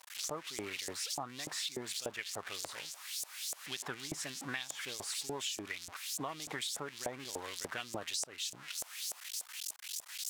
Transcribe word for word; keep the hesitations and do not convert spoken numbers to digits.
appropriators on next year's budget proposal. With the recent Nashville school shooting, lawmakers could wrangle over gun legislation.